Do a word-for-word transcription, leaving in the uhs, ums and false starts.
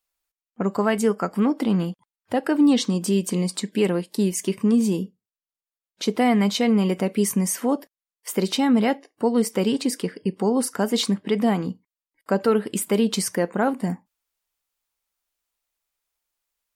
Руководил как внутренней, так и внешней деятельностью первых киевских князей. Читая начальный летописный свод, встречаем ряд полуисторических и полусказочных преданий, в которых историческая правда